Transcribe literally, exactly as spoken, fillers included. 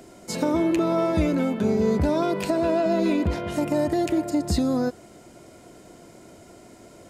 Tomboy in a big arcade, I got addicted to it.